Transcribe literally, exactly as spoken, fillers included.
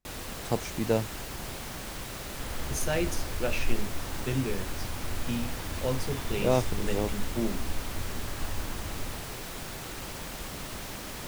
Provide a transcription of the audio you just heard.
Topspieler. Besides Russian billiards, he also plays ja, American pool.